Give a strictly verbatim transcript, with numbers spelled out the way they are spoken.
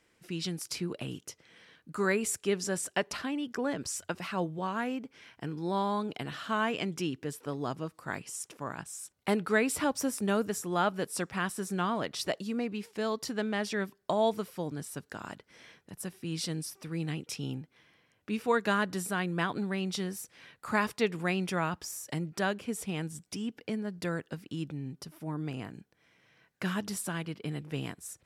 Ephesians two eight. Grace gives us a tiny glimpse of how wide and long and high and deep is the love of Christ for us. And grace helps us know this love that surpasses knowledge, that you may be filled to the measure of all the fullness of God. That's Ephesians three nineteen. Before God designed mountain ranges, crafted raindrops, and dug his hands deep in the dirt of Eden to form man, God decided in advance